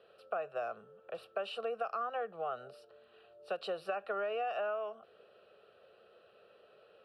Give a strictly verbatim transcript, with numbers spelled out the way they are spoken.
by them, especially the honored ones, such as Zechariah L.